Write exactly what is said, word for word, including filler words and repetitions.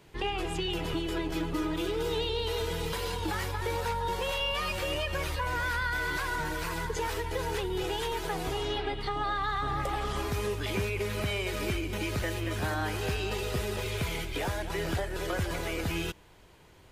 कैसी थी मजबूरी वक्त वो भी अजीब था जब तू मेरे करीब था। भीड़ में भी थी तन्हाई याद हर पल मेरी।